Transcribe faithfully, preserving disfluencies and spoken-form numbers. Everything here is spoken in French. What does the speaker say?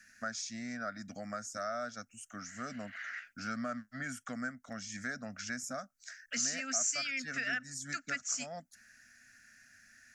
machine, à l'hydromassage, à tout ce que je veux. Donc, je m'amuse quand même quand j'y vais. Donc, j'ai ça. J'ai aussi une, un tout petit...